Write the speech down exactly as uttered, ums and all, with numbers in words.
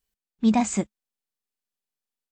乱す。